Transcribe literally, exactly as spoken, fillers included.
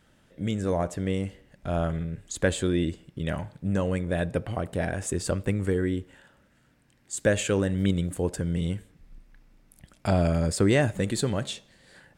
It means a lot to me, um, especially, you know, knowing that the podcast is something very special and meaningful to me. Uh, so yeah, thank you so much.